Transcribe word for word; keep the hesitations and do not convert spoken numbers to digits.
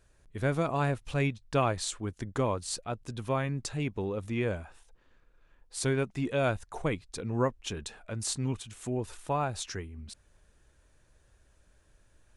If ever I have played dice with the gods at the divine table of the earth, so that the earth quaked and ruptured and snorted forth fire streams,